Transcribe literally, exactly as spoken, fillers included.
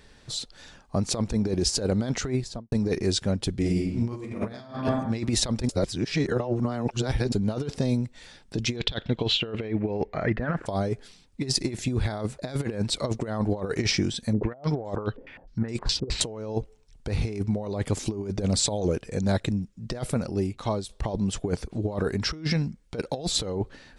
on something that is sedimentary, something that is going to be moving around, maybe something that's another thing the geotechnical survey will identify is if you have evidence of groundwater issues. And groundwater makes the soil behave more like a fluid than a solid, and that can definitely cause problems with water intrusion, but also